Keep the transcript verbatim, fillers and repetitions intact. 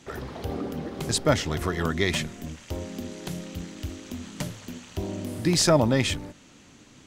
especially for irrigation. Desalination.